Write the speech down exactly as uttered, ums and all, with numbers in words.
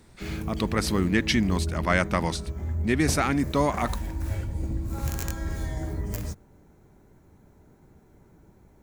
A to pre svoju nečinnosť a vajatavosť. Nevie sa ani to, ako...